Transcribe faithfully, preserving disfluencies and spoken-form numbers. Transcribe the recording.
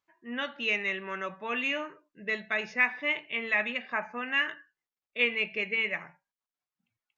no tiene el monopolio del paisaje en la vieja zona henequenera.